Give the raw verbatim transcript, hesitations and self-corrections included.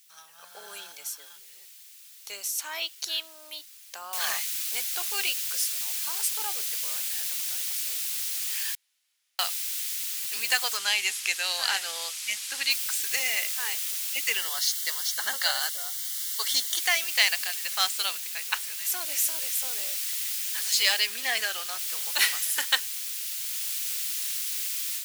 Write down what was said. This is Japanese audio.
多いんですよね。で最近見たネットフリックスのファーストラブってご覧になったことあります？あ、見たことないですけど、はい、あのネットフリックスで出てるのは知ってました。はい、なんかこう筆記体みたいな感じでファーストラブって書いてますよね。そうですそうですそうです。私あれ見ないだろうなって思ってます。